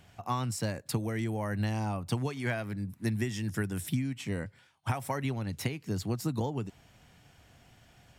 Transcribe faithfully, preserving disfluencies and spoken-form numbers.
onset to where you are now, to what you have envisioned for the future? How far do you want to take this? What's the goal with it?